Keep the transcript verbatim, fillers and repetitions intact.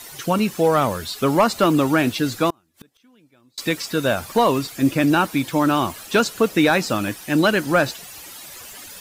twenty-four hours. The rust on the wrench is gone. The chewing gum sticks to the close and cannot be torn off. Just put the ice on it and let it rest